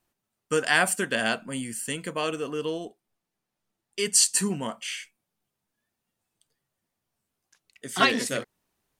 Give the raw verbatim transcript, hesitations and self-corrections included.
But after that, when you think about it a little, it's too much. If you, I, if that...